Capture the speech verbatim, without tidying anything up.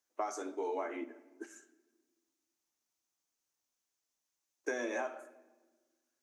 发生过外遇的。对他，